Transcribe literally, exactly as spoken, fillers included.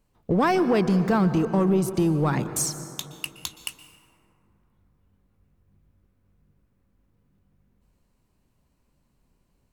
Why wedding gown dey always dey white?